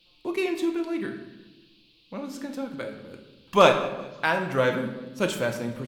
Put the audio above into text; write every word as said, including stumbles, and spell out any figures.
We'll get into a bit later. What was I going to talk about? But Adam Driver, such fascinating